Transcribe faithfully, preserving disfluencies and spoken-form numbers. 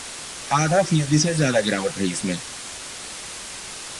आधा फीसदी से ज़्यादा गिरावट रही इसमें।